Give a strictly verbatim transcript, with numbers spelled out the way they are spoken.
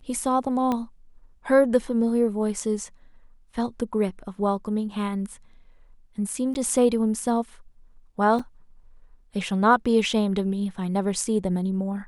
He saw them all, heard the familiar voices, felt the grip of welcoming hands, and seemed to say to himself, "Well, they shall not be ashamed of me if I never see them any more."